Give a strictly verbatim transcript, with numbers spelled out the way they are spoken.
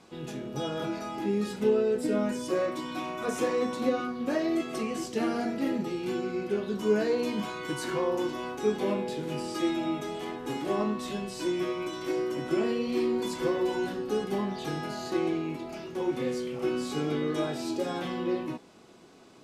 To her, these words I said, I said, young maid, do you stand in need of the grain that's called the wanton seed? The wanton seed, the grain that's called the wanton seed. Oh yes, kind sir, I stand in